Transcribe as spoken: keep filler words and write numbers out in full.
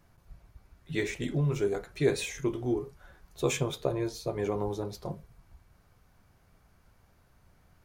"Jeśli umrze jak pies śród gór, co się stanie z zamierzoną zemstą?"